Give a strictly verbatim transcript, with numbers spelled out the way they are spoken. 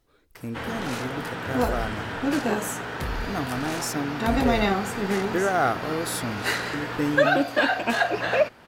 Can can you look at that? Look at this. No, I'm not some. Don't get my nails. There are also.